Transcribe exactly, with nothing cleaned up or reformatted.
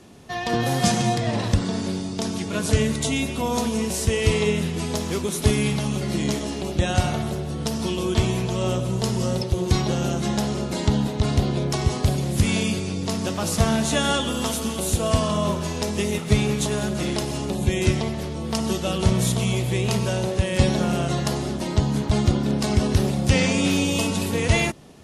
Que prazer te conhecer, eu gostei do teu olhar, colorindo a rua toda. Vi da passagem a luz do sol, de repente a devolver toda a luz que vem da terra.